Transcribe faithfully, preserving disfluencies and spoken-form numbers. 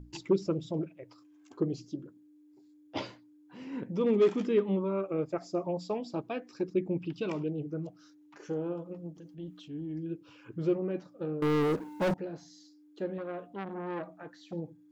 que ça me semble être comestible. Donc bah, écoutez, on va euh, faire ça ensemble, ça va pas être très très compliqué. Alors bien évidemment, comme d'habitude, nous allons mettre euh, en place caméra, action,